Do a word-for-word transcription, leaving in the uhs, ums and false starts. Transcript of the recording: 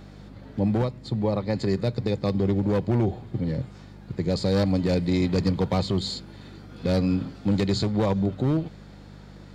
membuat sebuah rangkaian cerita ketika tahun dua ribu dua puluh, ya, ketika saya menjadi Danjen Kopassus, dan menjadi sebuah buku